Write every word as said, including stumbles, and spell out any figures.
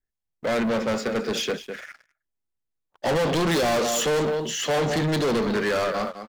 Galiba felsefe taşı. Ama dur ya, son son filmi de olabilir ya.